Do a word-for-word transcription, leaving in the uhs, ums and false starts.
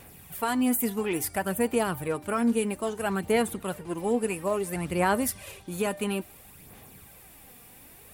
Φάνειας της Βουλής. Καταθέτει αύριο ο πρώην Γενικός Γραμματέας του Πρωθυπουργού Γρηγόρης Δημητριάδης για την